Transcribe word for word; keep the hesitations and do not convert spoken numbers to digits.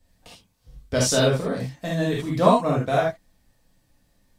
Best out of three. And then if we don't run it back,